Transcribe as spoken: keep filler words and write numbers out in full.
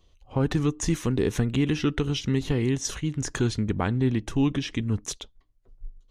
Heute wird sie von der evangelisch-lutherischen Michaelis-Friedenskirchengemeinde liturgisch genutzt.